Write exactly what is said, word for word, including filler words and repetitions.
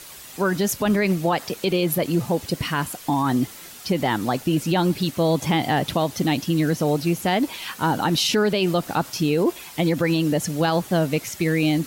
we're just wondering what it is that you hope to pass on to them, like these young people, ten, uh, twelve to nineteen years old, you said. Uh, I'm sure they look up to you, and you're bringing this wealth of experience